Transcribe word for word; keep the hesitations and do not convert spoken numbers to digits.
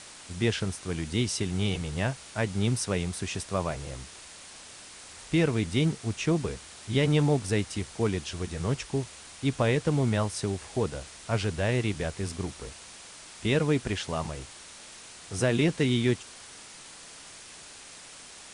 Бешенство людей сильнее меня одним своим существованием. В первый день учебы я не мог зайти в колледж в одиночку, и поэтому мялся у входа, ожидая ребят из группы. Первой пришла Мэй. За лето ее